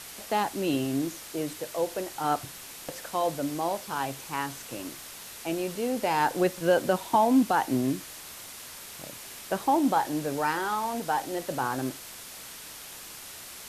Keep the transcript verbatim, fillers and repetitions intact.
What that means is to open up what's called the multitasking. And you do that with the, the home button. Okay. The home button, the round button at the bottom,